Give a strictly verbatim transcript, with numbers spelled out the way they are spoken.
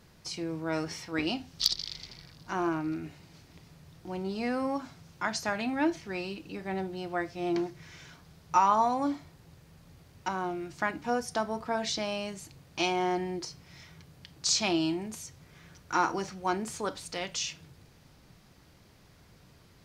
to row three. Um, when you are starting row three, you're going to be working all um, front post double crochets and chains uh, with one slip stitch.